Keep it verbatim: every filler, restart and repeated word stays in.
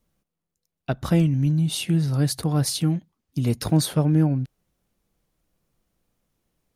Après une minutieuse restauration, il est transformé en